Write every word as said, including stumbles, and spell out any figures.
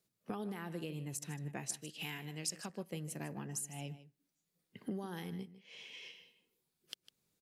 we're all navigating this time the best we can. And there's a couple things that I want to say. One,